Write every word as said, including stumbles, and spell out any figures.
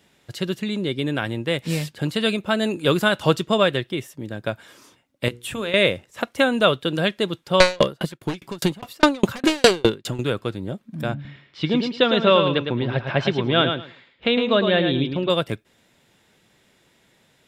자체도 틀린 얘기는 아닌데 예. 전체적인 판은 여기서 하나 더 짚어봐야 될 게 있습니다. 그러니까 애초에 사퇴한다 어쩐다 할 때부터 사실 보이콧은 협상용 카드 정도였거든요. 그러니까 음. 지금 시점에서 근데 보면 다시 보면 해임 건의안이 이미 통과가 됐고